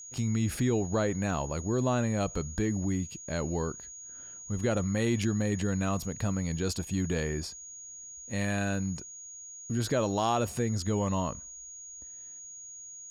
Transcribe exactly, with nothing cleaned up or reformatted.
making me feel right now. Like, we're lining up a big week at work. We've got a major, major announcement coming in just a few days. And we've just got a lot of things going on.